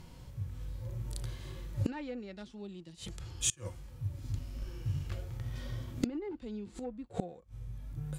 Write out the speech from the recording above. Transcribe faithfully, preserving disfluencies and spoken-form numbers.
Na ye ne da so leadership. Sure. Mene mpanyimfo bi ko